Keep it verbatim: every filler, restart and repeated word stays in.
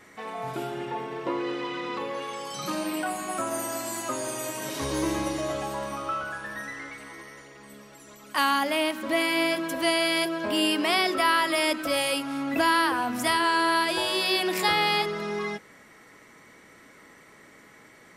א' ב' וג' ד' ה' ו' ז'